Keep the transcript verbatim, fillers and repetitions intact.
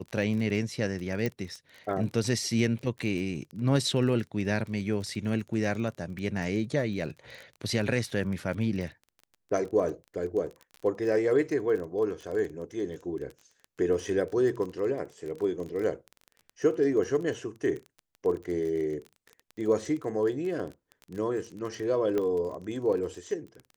traen herencia de diabetes. Ah, Entonces siento que no es solo el cuidarme yo, sino el cuidarla también a ella y al, pues y al resto de mi familia. tal cual, tal cual. Porque la diabetes, bueno, vos lo sabés, no tiene cura, pero se la puede controlar, se la puede controlar. Yo te digo, yo me asusté, porque, digo, así como venía, no, es, no llegaba a lo, vivo a los sesenta.